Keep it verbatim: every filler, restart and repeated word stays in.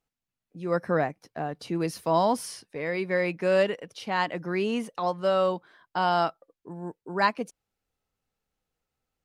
You are correct. Uh, two is false. Very, very good. Chat agrees. Although uh, R- Racket